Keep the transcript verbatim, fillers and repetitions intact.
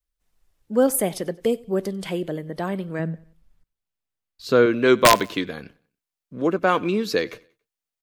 We'll sit at the big wooden table in the dining room. So no barbecue then? What about music?